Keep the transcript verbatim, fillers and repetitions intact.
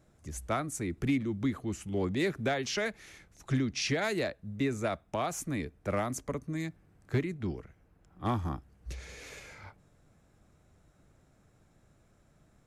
дистанции при любых условиях. Дальше, включая безопасные транспортные коридоры. Ага.